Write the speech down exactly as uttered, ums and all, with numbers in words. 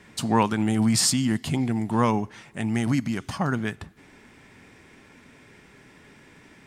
this world, and may we see your kingdom grow, and may we be a part of it.